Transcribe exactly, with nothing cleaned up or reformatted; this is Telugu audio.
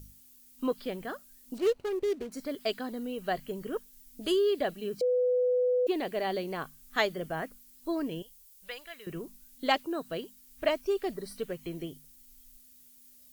ముఖ్యంగా G twenty digital economy working group డిఇడబ్ల్యూజి ముఖ్య నగరాలైన హైదరాబాద్, పూణే, బెంగళూరు, లక్నోపై ప్రత్యేక దృష్టి పెట్టింది.